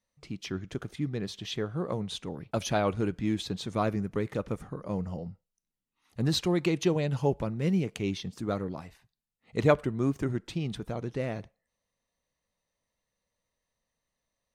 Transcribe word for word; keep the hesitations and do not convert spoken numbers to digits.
teacher who took a few minutes to share her own story of childhood abuse and surviving the breakup of her own home. And this story gave Joanne hope on many occasions throughout her life. It helped her move through her teens without a dad.